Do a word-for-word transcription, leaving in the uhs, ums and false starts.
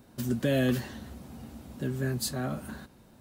the bed that vents out.